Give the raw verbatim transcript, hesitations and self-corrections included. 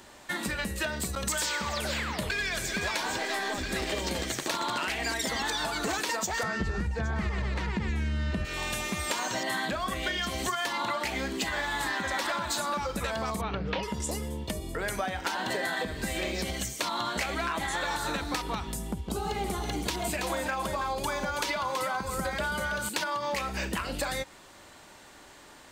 Till it touch the ground. And I come to put the subconscious down. Don't be afraid, grow your dreams. Till it touch the ground. Remember your antenna them sleeves. The raps down to the papa. Say we no found, we no young, rasta, rasta, no. Long time.